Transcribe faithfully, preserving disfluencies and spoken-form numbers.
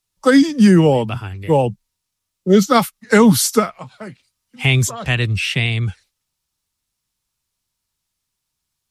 beat you on, behind it. Rob. There's nothing else that I... Hangs head in shame.